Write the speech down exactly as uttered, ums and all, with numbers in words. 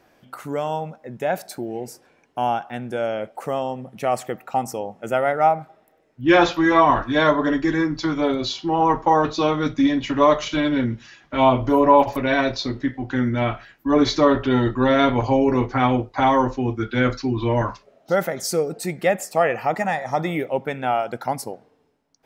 Chrome DevTools uh, and the Chrome JavaScript console. Is that right, Rob? Yes, we are. Yeah, we're going to get into the smaller parts of it, the introduction, and uh, build off of that so people can uh, really start to grab a hold of how powerful the DevTools are. Perfect. So to get started, how can I? How do you open uh, the console?